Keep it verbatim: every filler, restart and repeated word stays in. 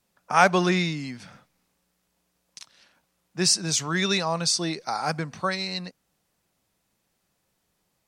I believe this, this really honestly, I've been praying